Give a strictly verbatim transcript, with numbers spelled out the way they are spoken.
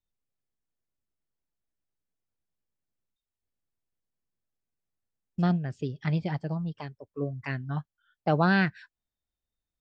นั่นน่ะสิอันนี้จะอาจจะต้องมีการตกลงกันเนาะแต่ว่า